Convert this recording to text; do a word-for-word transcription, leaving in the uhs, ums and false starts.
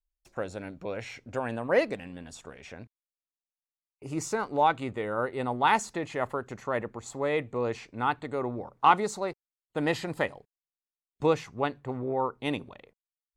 President Bush during the Reagan administration. He sent Loggy there in a last-ditch effort to try to persuade Bush not to go to war. Obviously, the mission failed. Bush went to war anyway.